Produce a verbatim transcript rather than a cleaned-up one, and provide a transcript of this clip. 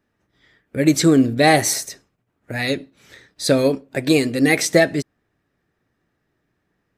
ready to invest, right? So again, the next step is